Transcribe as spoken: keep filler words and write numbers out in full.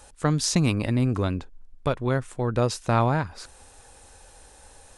from singing in England, but wherefore dost thou ask?